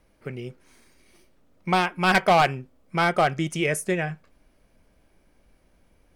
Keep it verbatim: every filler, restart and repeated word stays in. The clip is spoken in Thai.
คนนี้มามาก่อนมาก่อน บี ที เอส ด้วยนะ